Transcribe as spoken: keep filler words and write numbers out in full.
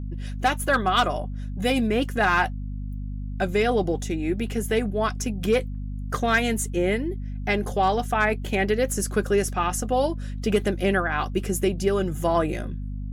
That's their model. They make that available to you because they want to get clients in and qualify candidates as quickly as possible to get them in or out because they deal in volume.